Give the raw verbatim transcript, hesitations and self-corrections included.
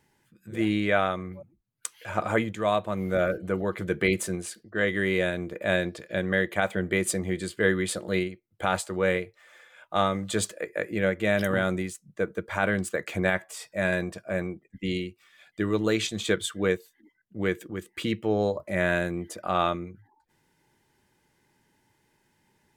the um, how, how you draw upon the the work of the Batesons, Gregory and and and Mary Catherine Bateson, who just very recently passed away. Um, just you know, again around these the, the patterns that connect and and the the relationships with with with people and um,